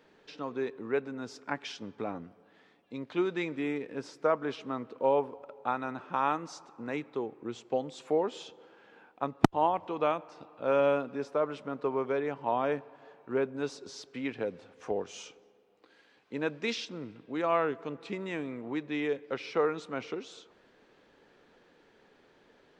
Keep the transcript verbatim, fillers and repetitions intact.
Of the Readiness Action Plan, including the establishment of an enhanced NATO response force, and part of that, uh, the establishment of a very high readiness spearhead force. In addition, we are continuing with the assurance measures